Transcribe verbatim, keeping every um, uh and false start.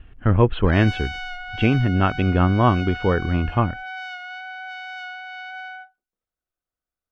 Her hopes were answered. Jane had not been gone long before it rained hard.